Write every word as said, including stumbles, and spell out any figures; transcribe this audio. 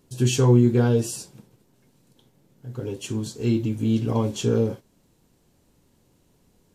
To show you guys, I'm gonna choose A D V launcher.